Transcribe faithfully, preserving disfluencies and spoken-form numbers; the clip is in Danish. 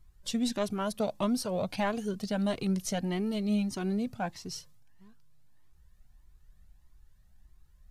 typisk også meget stor omsorg og kærlighed, det der med at invitere den anden ind i ens onanipraksis. Ja.